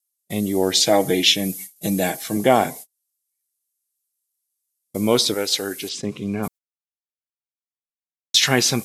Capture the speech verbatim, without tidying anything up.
and your salvation and that from God. But most of us are just thinking, no. Let's try something